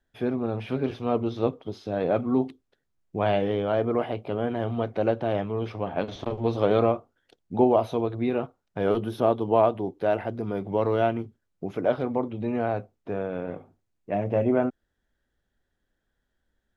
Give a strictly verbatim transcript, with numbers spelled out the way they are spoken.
فيلم انا مش فاكر اسمها بالظبط، بس هيقابلوا وهي- وهيقابل واحد كمان، هما التلاتة هيعملوا شبه عصابة صغيرة جوه عصابة كبيرة، هيقعدوا يساعدوا بعض وبتاع لحد ما يكبروا يعني. وفي الآخر برضو الدنيا هت يعني تقريبا